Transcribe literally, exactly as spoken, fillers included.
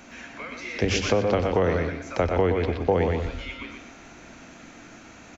Ты что такой, такой тупой?